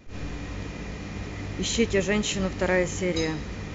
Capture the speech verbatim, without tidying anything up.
ищите женщину вторая серия